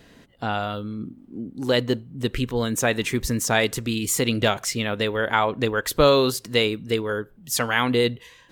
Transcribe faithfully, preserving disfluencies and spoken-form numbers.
um, led the, the people inside, the troops inside, to be sitting ducks. You know, they were out, they were exposed, they they were surrounded.